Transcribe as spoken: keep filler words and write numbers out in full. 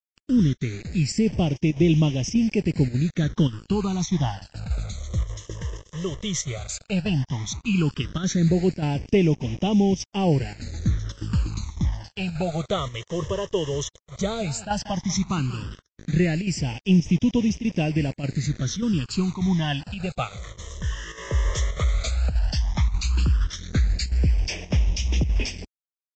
Únete y sé parte del magazine que te comunica con toda la ciudad. Noticias, eventos y lo que pasa en Bogotá te lo contamos ahora. En Bogotá Mejor para Todos ya estás participando. Realiza Instituto Distrital de la Participación y Acción Comunal I D E P A C.